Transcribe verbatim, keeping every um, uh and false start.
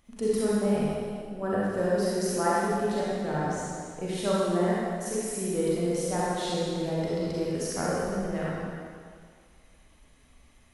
De Tournay, one of those whose life would be jeopardized if Chauvelin succeeded in establishing the identity of the Scarlet Pimpernel.